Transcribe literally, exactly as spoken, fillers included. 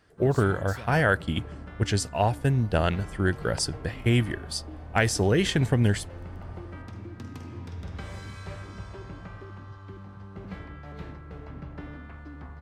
order or hierarchy, which is often done through aggressive behaviors. Isolation from their